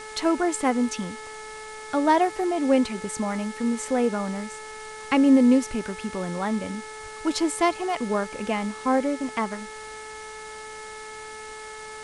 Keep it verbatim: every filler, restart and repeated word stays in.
October seventeenth. A letter for Midwinter this morning from the slave owners, I mean the newspaper people in London, which has set him at work again harder than ever.